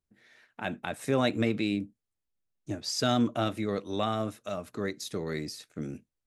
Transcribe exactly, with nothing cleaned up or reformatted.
I, I feel like maybe, you know, some of your love of great stories from